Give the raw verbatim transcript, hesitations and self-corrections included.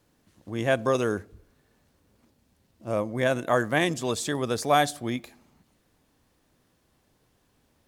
We had Brother, uh, we had our evangelist here with us last week.